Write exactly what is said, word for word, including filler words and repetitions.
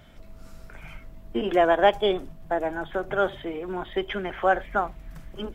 Sí, la verdad que para nosotros eh, hemos hecho un esfuerzo